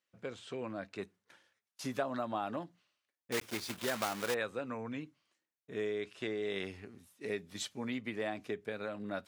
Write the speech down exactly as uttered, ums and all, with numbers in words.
persona che ci dà una mano, eh, che si chiama Andrea Zanoni, eh, che è disponibile anche per una